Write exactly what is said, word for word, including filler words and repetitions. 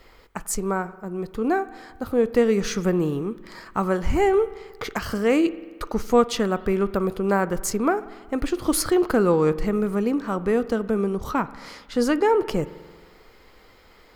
עצימה עד מתונה, אנחנו יותר ישבניים, אבל הם, אחרי תקופות של הפעילות המתונה עד עצימה, הם פשוט חוסכים קלוריות, הם מבלים הרבה יותר במנוחה, שזה גם כן.